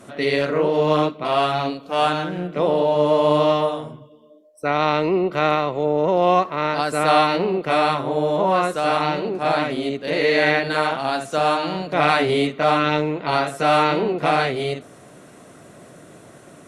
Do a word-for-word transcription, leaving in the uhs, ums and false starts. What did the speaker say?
ติรูปังขันโธสังฆโหอสังฆโหสังฆหิเตนะอสังฆหิตังอสังฆหิ